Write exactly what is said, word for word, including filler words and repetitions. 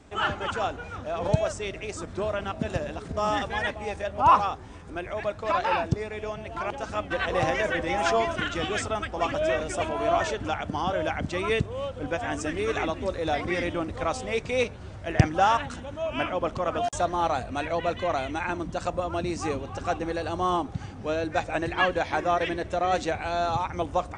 مجال روبا السيد عيسى بدوره نقله الاخطاء ما نبيه في المباراه. ملعوبه الكره الى ليريلون كرمتخب عليها لف بدا ينشط في الجهه اليسرى انطلاقه صفوي راشد لاعب مهاري ولاعب جيد بالبث عن زميل على طول الى ليريلون كراسنيكي العملاق. ملعوبه الكره بالسماره ملعوبه الكره مع منتخب ماليزيا والتقدم الى الامام والبحث عن العوده حذاري من التراجع اعمل ضغط